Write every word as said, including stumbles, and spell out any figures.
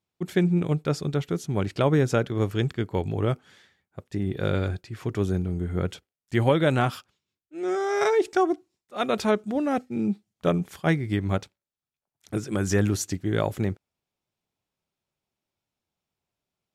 gut finden und das unterstützen wollen. Ich glaube, ihr seid über Vrind gekommen, oder? Habt die, äh, die Fotosendung gehört. Die Holger nach, na, ich glaube, anderthalb Monaten dann freigegeben hat. Das ist immer sehr lustig, wie wir aufnehmen.